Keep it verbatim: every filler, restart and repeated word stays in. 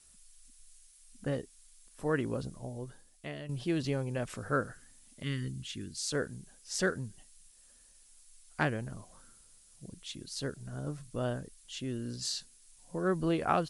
that forty wasn't old, and he was young enough for her, and she was certain, certain, I don't know what she was certain of, but she was horribly obstinate